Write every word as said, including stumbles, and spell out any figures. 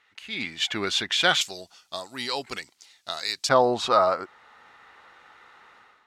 keys to a successful uh, reopening. Uh, it tells uh,